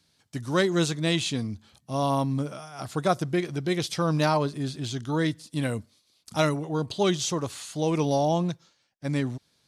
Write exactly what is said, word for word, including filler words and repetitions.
the Great Resignation. Um, I forgot the big, the biggest term now is, is, is a great, you know, I don't know, where employees sort of float along and they